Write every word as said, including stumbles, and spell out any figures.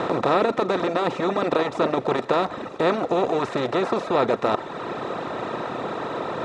ಭಾರತದಲ್ಲಿನ human rights ಅನ್ನು ಕುರಿತ ಎಂ ಒ ಒ ಸಿಗೆ ಸುಸ್ವಾಗತ.